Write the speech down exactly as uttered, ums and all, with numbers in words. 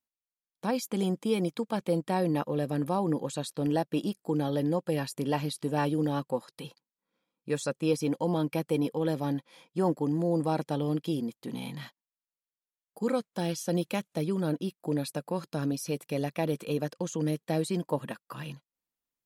Taistelin tieni tupaten täynnä olevan vaunuosaston läpi ikkunalle nopeasti lähestyvää junaa kohti, jossa tiesin oman käteni olevan jonkun muun vartaloon kiinnittyneenä. Kurottaessani kättä junan ikkunasta kohtaamishetkellä kädet eivät osuneet täysin kohdakkain.